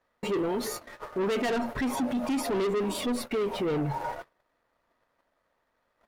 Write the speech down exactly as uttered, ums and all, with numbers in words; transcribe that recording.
violence aurait alors précipité son évolution spirituelle.